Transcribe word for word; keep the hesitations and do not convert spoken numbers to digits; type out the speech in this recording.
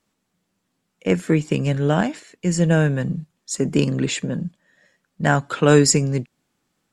"Everything in life is an omen," said the Englishman, now closing the